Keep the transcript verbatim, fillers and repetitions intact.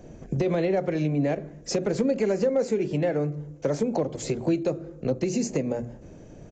De manera preliminar, se presume que las llamas se originaron tras un cortocircuito. Noticistema.